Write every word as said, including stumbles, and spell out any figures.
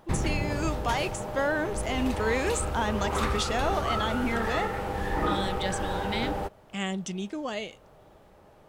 To Bikes, Berms, and Brews. I'm Lexi Pichot, and I'm here with... I'm Jess Molyneux. And Danica White.